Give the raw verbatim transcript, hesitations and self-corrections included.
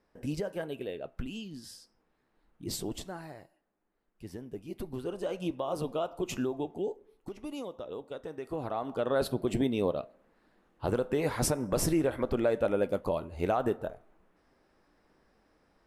नतीजा क्या निकलेगा? प्लीज ये सोचना है कि जिंदगी तो गुजर जाएगी। बाज़ औक़ात कुछ लोगों को कुछ भी नहीं होता, लोग कहते हैं देखो हराम कर रहा है, इसको कुछ भी नहीं हो रहा। हज़रत हसन बसरी रहमतुल्लाह तआला अलैह का कौल हिला देता है।